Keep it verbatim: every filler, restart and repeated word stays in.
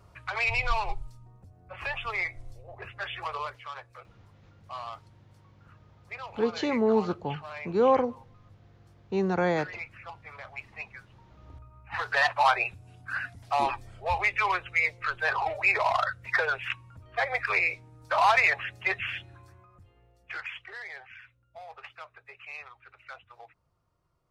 I mean, you know, essentially, especially with electronic, uh, we don't Включи музыку. Girl in Red. Something that we think is for that audience. Um, what we do is we present who we are, because technically the audience gets to experience all the stuff that they came to the festival.